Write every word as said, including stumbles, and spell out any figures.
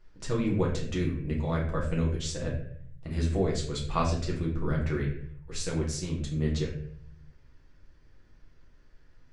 "Tell you what to do," Nikolai Parfenovich said, and his voice was positively peremptory, or so it seemed to Mitya.